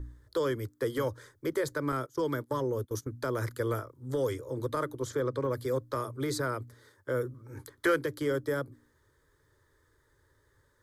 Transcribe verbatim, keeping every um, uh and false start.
toimitte jo. Miten tämä Suomen valloitus nyt tällä hetkellä voi? Onko tarkoitus vielä todellakin ottaa lisää ö, työntekijöitä ja